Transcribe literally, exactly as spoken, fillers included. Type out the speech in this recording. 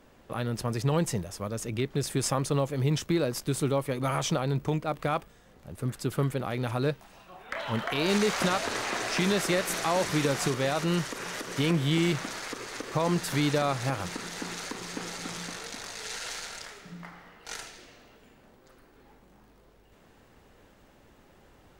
einundzwanzig neunzehn, das war das Ergebnis für Samsonov im Hinspiel, als Düsseldorf ja überraschend einen Punkt abgab. Ein fünf zu fünf in eigener Halle. Und ähnlich knapp schien es jetzt auch wieder zu werden. Yingyi kommt wieder heran.